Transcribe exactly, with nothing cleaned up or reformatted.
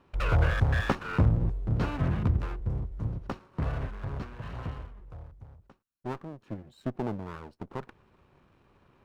Welcome to Super Memorials, the podcast.